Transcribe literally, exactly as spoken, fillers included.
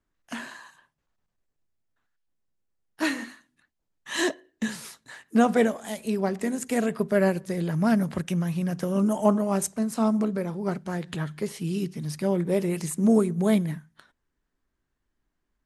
No, pero eh, igual tienes que recuperarte de la mano, porque imagínate, o no, o no has pensado en volver a jugar pádel. Claro que sí, tienes que volver, eres muy buena.